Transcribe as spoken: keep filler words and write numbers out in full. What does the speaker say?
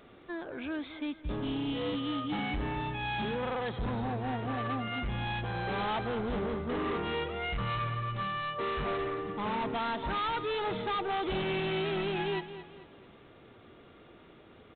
Je sais qui en passant, il semble dire